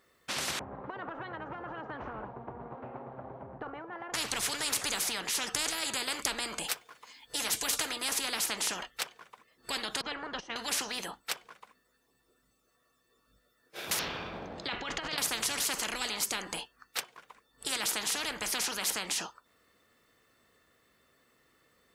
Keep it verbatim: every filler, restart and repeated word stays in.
Bueno, pues venga, nos vamos al ascensor. Tomé una larga y profunda inspiración, solté el aire lentamente y después caminé hacia el ascensor. Cuando todo el mundo se hubo subido, la puerta del ascensor se cerró al instante y el ascensor empezó su descenso.